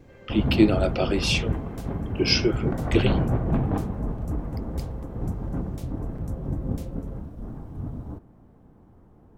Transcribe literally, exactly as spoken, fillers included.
impliqué dans l'apparition de cheveux gris.